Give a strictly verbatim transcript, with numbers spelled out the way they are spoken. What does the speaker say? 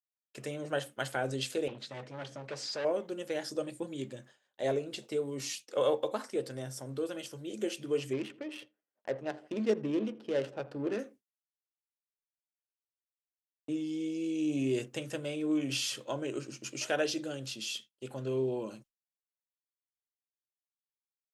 Que tem umas, umas fases diferentes, né? Tem uma versão que é só do universo do Homem-Formiga. Aí, além de ter os. É o, é o quarteto, né? São dois Homens-Formigas, duas Vespas. Aí tem a filha dele, que é a Estatura. E tem também os homens, os, os, os caras gigantes. E quando.